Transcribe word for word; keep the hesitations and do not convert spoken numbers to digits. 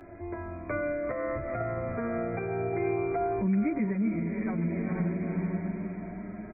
Au milieu des années mille huit cent dix,